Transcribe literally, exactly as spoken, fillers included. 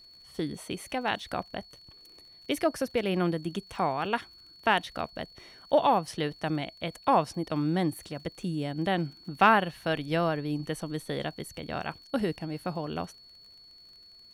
fysiska värdskapet. Vi ska också spela in om det digitala värdskapet och avsluta med ett avsnitt om mänskliga beteenden. Varför gör vi inte som vi säger att vi ska göra och hur kan vi förhålla oss?